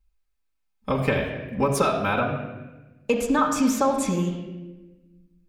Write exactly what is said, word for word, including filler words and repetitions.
Okay, what's up, madam? It's not too salty.